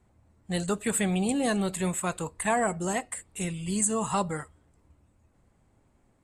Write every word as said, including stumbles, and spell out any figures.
Nel doppio femminile hanno trionfato Cara Black e Liezel Huber.